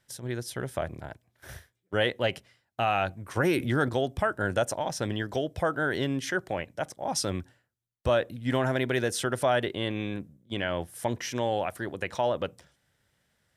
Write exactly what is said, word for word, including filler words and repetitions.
somebody that's certified in that, right? Like, uh, great, you're a gold partner. That's awesome. And you're a gold partner in SharePoint. That's awesome. But you don't have anybody that's certified in, you know, functional, I forget what they call it, but